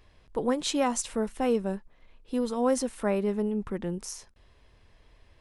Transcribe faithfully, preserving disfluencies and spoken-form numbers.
But when she asked for a favour, he was always afraid of an imprudence.